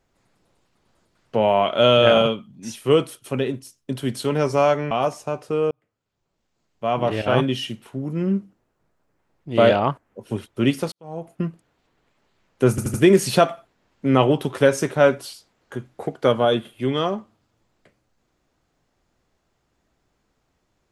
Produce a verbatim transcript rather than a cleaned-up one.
Ja. Boah, äh, ich würde von der Int Intuition her sagen, Spaß hatte, war Ja. wahrscheinlich Shippuden. Weil, Ja. obwohl, würde ich das behaupten? Das, das Ding ist, ich habe Naruto Classic halt geguckt, da war ich jünger.